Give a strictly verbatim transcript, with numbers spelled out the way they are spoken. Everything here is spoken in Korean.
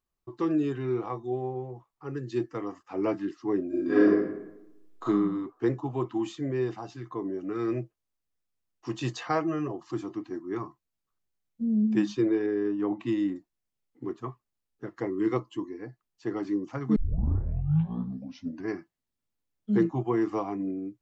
어떤 일을 하고 하는지에 따라서 달라질 수가 있는데 그 밴쿠버 도심에 사실 거면은 굳이 차는 없으셔도 되고요. 음, 대신에 여기 뭐죠? 약간 외곽 쪽에 제가 지금 살고 있는 곳인데 네. 밴쿠버에서 한